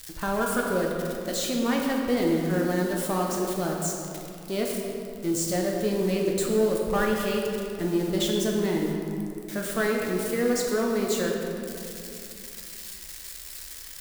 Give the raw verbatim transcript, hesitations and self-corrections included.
Power for good that she might have been in her land of fogs and floods, if, instead of being made the tool of party hate and the ambitions of men, her frank and fearless girl nature